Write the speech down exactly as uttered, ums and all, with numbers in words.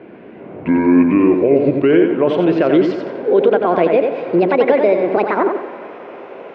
De, de regrouper l'ensemble des services autour de la parentalité. Il n'y a pas d'école de, pour être parent.